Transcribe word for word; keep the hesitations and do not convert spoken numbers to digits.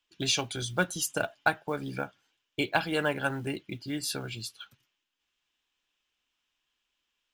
Les chanteuses Batista Aquaviva et Ariana Grande utilisent ce registre.